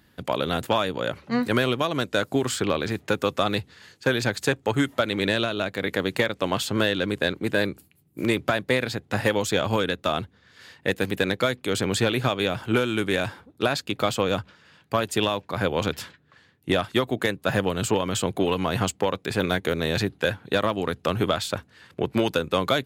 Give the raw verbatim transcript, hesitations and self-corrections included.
paljon näitä vaivoja. Mm. Ja meillä oli valmentajakurssilla, oli sitten tota, niin sen lisäksi Seppo Hyppä-niminen eläinlääkäri kävi kertomassa meille, miten, miten niin päin persettä hevosia hoidetaan. Että miten ne kaikki on semmoisia lihavia, löllyviä läskikasoja, paitsi laukkahevoset. Ja joku kenttähevonen Suomessa on kuulemma ihan sporttisen näköinen ja sitten, ja ravurit on hyvässä. Mutta muuten on kaikki